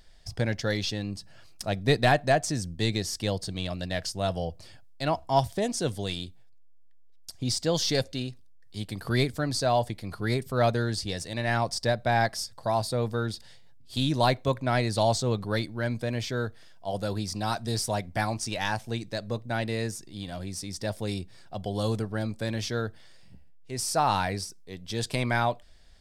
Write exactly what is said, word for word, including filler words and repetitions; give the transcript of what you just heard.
his penetrations, like th- that. That's his biggest skill to me on the next level. And offensively, he's still shifty. He can create for himself. He can create for others. He has in and out, step backs, crossovers. He, like Bouknight, is also a great rim finisher, although he's not this like bouncy athlete that Bouknight is. You know, he's he's definitely a below the rim finisher. His size, it just came out